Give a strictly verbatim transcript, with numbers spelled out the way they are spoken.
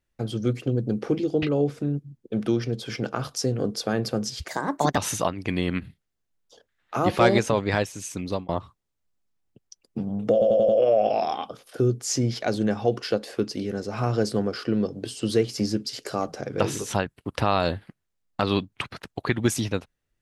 Also wirklich nur mit einem Pulli rumlaufen, im Durchschnitt zwischen achtzehn und zweiundzwanzig Grad. Oh, das ist angenehm. Die Frage Aber, ist aber, wie heiß ist es im Sommer? boah, vierzig, also in der Hauptstadt vierzig, in der Sahara ist nochmal schlimmer, bis zu sechzig, siebzig Grad Das teilweise. ist halt brutal. Also, du, okay, du bist nicht in der